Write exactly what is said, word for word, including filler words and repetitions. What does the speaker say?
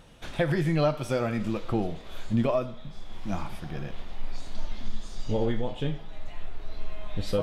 Every single episode I need to look cool. And you gotta... Nah, forget it. What are we watching? It's so